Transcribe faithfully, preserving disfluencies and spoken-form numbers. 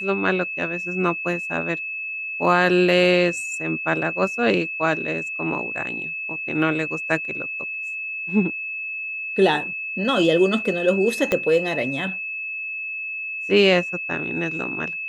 lo malo que a veces no puedes saber cuál es empalagoso y cuál es como huraño o que no le gusta que lo toques. Claro. No, y algunos que no les gusta te pueden arañar. Sí, eso también es lo malo.